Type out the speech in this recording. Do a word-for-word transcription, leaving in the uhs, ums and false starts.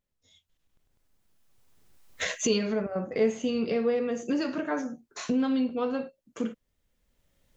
Sim, é verdade. É assim, eu é, mas, mas eu por acaso não me incomoda